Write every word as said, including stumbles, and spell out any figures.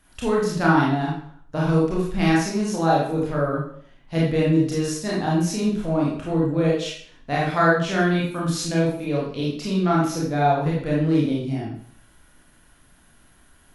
Towards Dinah, the hope of passing his life with her had been the distant, unseen point toward which that hard journey from Snowfield eighteen months ago had been leading him.